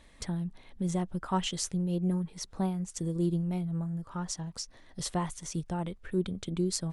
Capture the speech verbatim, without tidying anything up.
time, Mazeppa cautiously made known his plans to the leading men among the Cossacks, as fast as he thought it prudent to do so.